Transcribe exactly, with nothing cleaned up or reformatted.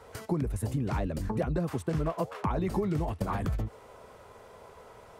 كل فساتين العالم دي عندها فستان منقط عليه كل نقط العالم.